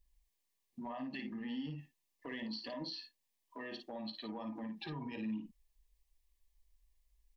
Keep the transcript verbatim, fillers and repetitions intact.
one degree, for instance, corresponds to one point two millimeters.